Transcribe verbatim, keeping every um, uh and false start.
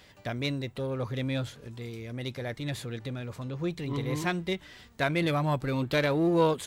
también de todos los gremios de América Latina sobre el tema de los fondos buitre, interesante. Uh-huh. También le vamos a preguntar a Hugo